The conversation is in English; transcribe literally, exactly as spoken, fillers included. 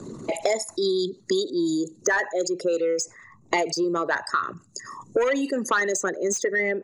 S E B E dot educators at gmail dot com. Or you can find us on Instagram